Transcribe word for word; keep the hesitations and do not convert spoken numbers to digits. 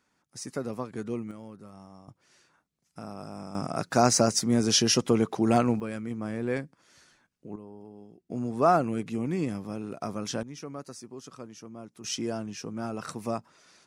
עשית דבר גדול מאוד, הכעס העצמי הזה שיש אותו לכולנו בימים האלה, הוא, לא, הוא מובן, הוא הגיוני, אבל, אבל שאני שומע את הסיפור שלך, אני שומע על תושייה, אני שומע על אחווה,